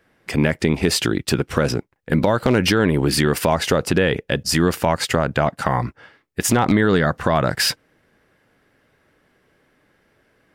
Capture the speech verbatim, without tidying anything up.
connecting history to the present. Embark on a journey with Zero Foxtrot today at zero foxtrot dot com. It's not merely our products.